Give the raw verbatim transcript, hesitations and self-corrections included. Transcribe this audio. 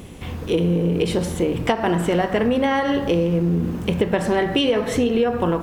Eh, ellos se escapan hacia la terminal, eh, este personal pide auxilio, por lo